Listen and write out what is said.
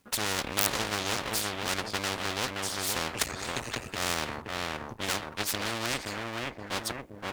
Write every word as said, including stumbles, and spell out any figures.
to not overlook when it's an overlooked. So, um, you know, it's a new week. Let's